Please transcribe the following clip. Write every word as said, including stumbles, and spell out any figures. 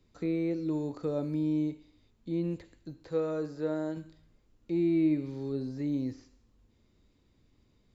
khi lu khờ mi intelligent evils